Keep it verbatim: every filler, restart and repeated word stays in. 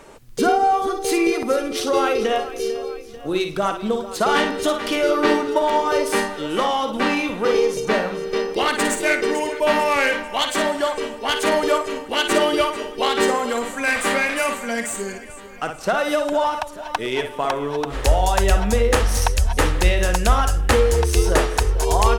Don't even try that. We got no time to kill rude boys. Lord, we raise them. What is that, rude boy? Watch on your, watch on your, watch on your, watch on your flex when you're flexing. I tell you what, if a rude boy a miss, you better not diss or